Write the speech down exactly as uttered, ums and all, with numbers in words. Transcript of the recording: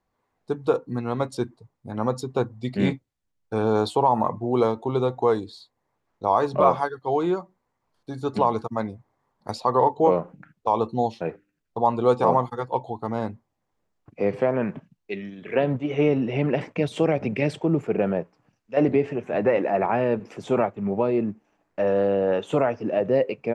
تبدأ من رامات ستة، يعني رامات ستة هتديك امم. ايه، آه سرعة مقبولة، كل ده كويس. لو عايز بقى اه. حاجة قوية تبتدي تطلع امم. لتمانية. عايز حاجة أقوى اه. تطلع لاتناشر. ايوه. طبعا دلوقتي عمل اه. حاجات أقوى كمان. هي فعلا الرام دي هي اللي هي من الاخر كده سرعه الجهاز كله في الرامات. ده اللي بيفرق في اداء الالعاب، في سرعه الموبايل، آه سرعه الاداء.